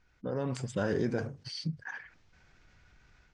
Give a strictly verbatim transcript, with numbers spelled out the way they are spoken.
لا لا، انت صحيح ايه ده؟